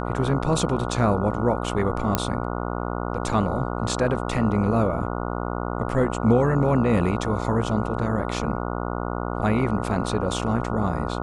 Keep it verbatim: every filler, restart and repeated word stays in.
It was impossible to tell what rocks we were passing. The tunnel, instead of tending lower, approached more and more nearly to a horizontal direction. I even fancied a slight rise.